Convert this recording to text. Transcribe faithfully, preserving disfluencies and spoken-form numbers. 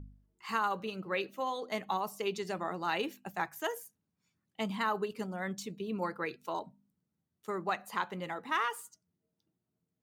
how being grateful in all stages of our life affects us and how we can learn to be more grateful for what's happened in our past